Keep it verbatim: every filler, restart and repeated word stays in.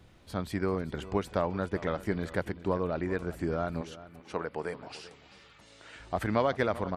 Han sido en respuesta a unas declaraciones que ha efectuado la líder de Ciudadanos sobre Podemos. Afirmaba que la formación